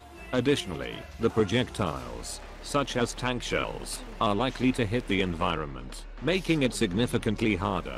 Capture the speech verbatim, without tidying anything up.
Additionally, the projectiles, such as tank shells, are likely to hit the environment, making it significantly harder